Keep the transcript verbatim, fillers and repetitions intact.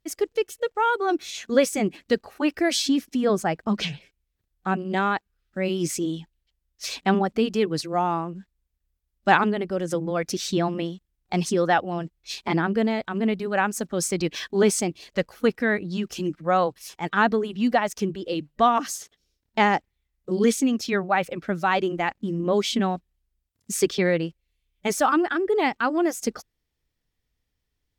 this could fix the problem. Listen, the quicker she feels like, okay, I'm not crazy, and what they did was wrong, but I'm going to go to the Lord to heal me and heal that wound. And I'm going to I'm going to do what I'm supposed to do. Listen, the quicker you can grow. And I believe you guys can be a boss at listening to your wife and providing that emotional security. And so I'm I'm going to I want us to